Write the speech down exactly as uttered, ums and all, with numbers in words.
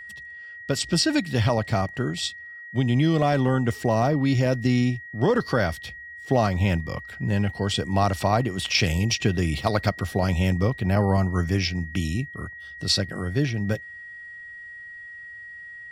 But specific to helicopters, when you and I learned to fly, we had the Rotorcraft Flying Handbook. And then, of course, it modified. It was changed to the Helicopter Flying Handbook. And now we're on revision B, or the second revision. But